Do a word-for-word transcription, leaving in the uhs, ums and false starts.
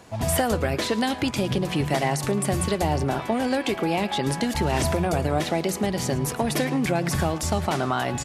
Celebrex should not be taken if you've had aspirin-sensitive asthma or allergic reactions due to aspirin or other arthritis medicines or certain drugs called sulfonamides.